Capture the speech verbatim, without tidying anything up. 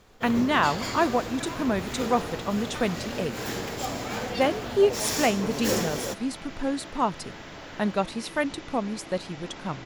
And now I want you to come over to Rufford on the twenty-eighth. Then he explained the details of his proposed party and got his friend to promise that he would come.